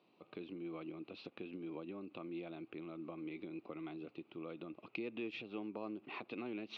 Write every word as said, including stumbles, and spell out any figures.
a közművagyont, azt a közművagyont, ami jelen pillanatban még önkormányzati tulajdon. A kérdés azonban, hát nagyon egyszerű,